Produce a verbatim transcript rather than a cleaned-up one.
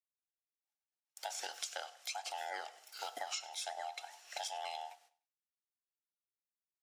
The fact that tracking your, your actions remotely doesn't mean